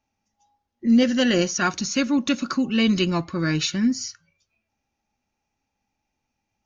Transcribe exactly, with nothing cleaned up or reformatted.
Nevertheless, after several difficult lending operations.